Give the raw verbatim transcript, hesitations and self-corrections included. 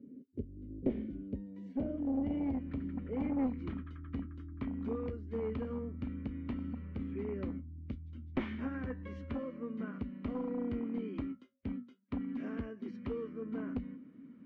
Some need energy, cause they don't feel. I discover my own need. I discover my